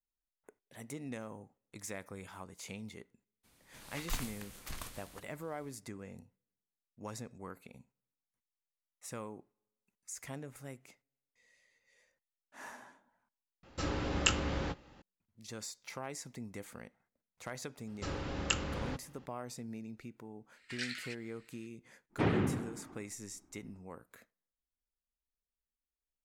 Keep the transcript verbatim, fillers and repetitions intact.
I didn't know exactly how to change it. I just knew that whatever I was doing wasn't working. So it's kind of like just try something different. Try something new. Going to the bars and meeting people, doing karaoke, going to those places didn't work.